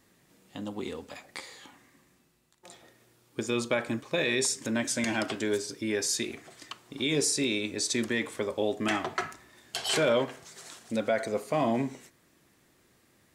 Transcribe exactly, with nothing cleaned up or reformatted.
and the wheel back. With those back in place, the next thing I have to do is the E S C. The E S C is too big for the old mount. So, in the back of the foam,